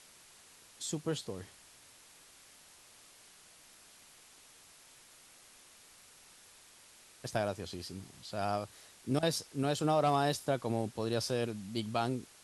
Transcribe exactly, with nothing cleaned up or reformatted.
Superstore. Está graciosísimo. O sea, no es, no es una obra maestra como podría ser Big Bang,